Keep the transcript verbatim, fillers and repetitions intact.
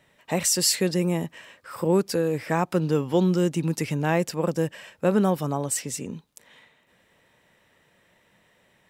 Hersenschuddingen, grote, gapende wonden die moeten genaaid worden. We hebben al van alles gezien.